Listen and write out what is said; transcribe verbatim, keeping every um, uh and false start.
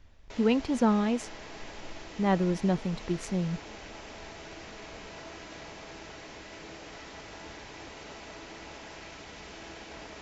He winked his eyes. Now there was nothing to be seen.